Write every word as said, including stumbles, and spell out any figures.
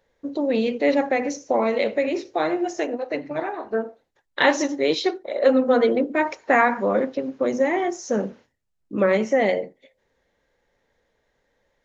No Twitter já pega spoiler. Eu peguei spoiler da segunda temporada. Aí assim, deixa, eu não vou nem me impactar agora, que coisa é essa? Mas é.